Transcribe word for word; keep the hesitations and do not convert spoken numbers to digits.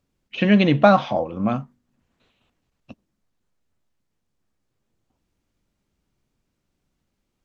签证给你办好了吗？